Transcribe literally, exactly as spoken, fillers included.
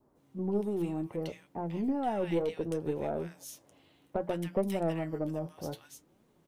movie we went to. I have no idea what the movie was. But the thing that I remember the most was